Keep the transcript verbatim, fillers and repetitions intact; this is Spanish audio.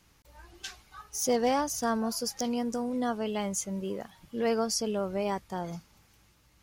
Se ve a Samo sosteniendo una vela encendida, luego se lo ve atado.